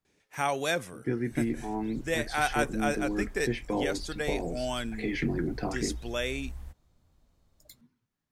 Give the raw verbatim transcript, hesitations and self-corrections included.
However, Billy B on that I, I, I, I think that yesterday balls, on display